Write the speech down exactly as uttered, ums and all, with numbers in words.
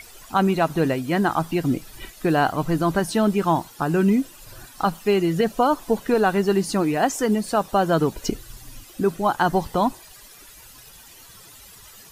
Amir Abdollahian a affirmé que la représentation d'Iran à l'ONU a fait des efforts pour que la résolution U S ne soit pas adoptée. Le point important